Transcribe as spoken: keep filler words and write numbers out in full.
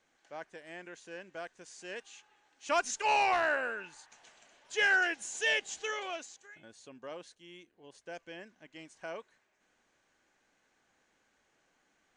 Back to Anderson, back to Sitch. Shot scores! Jared Sitch through a screen. As Sombrowski will step in against Hauk.